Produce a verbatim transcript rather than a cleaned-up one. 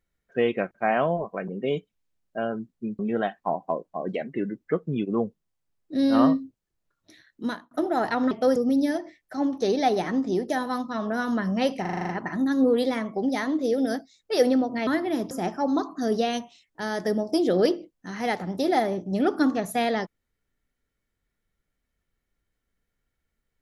phê cà pháo hoặc là những cái ờ, như là họ họ họ giảm thiểu được rất nhiều luôn đó. Ừ. Mà đúng rồi, ông này tôi tôi mới nhớ, không chỉ là giảm thiểu cho văn phòng đâu không, mà ngay cả bản thân người đi làm cũng giảm thiểu nữa. Ví dụ như một ngày nói cái này tôi sẽ không mất thời gian ờ, từ một tiếng rưỡi à, hay là thậm chí là những lúc không kẹt xe là